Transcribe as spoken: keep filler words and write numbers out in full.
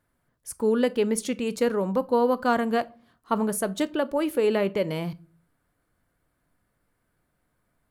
ஸ்கூல்ல chemistry teacher ரொம்ப கோவக்காரங்க. அவங்க சப்ஜெக்ட்ல போய் ஃபெயில் ஆயிட்டேனே.